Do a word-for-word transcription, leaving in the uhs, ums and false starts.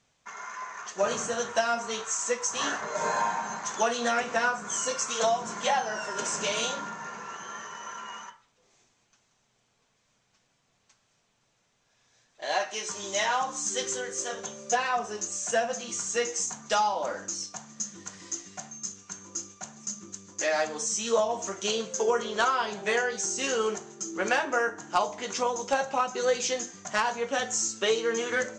twenty-seven thousand eight hundred sixty, twenty-nine thousand sixty altogether for this game. And that gives me now six hundred seventy thousand seventy-six dollars. And I will see you all for game forty-nine very soon. Remember, help control the pet population. Have your pets spayed or neutered